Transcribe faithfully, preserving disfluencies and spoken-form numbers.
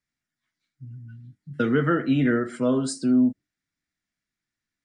The River Eder flows through